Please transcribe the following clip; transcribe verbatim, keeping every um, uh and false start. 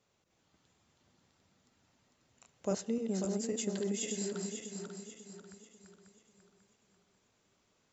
последние двадцать четыре часа